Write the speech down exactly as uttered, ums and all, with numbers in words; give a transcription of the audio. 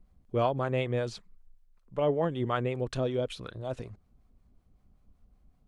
Well, my name is, but I warn you, my name will tell you absolutely nothing.